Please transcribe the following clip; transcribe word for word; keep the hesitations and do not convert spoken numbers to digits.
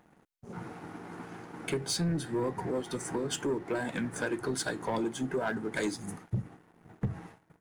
Kitson's work was the first to apply empirical psychology to advertising.